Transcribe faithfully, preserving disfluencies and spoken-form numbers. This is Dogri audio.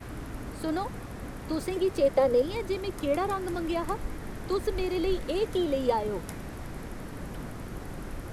सुनो, तुसें गी चेता नेईं ऐ जे में केह्ड़ा रंग मंगेआ हा? तुस मेरे लेई एह् की लेई आए ओ?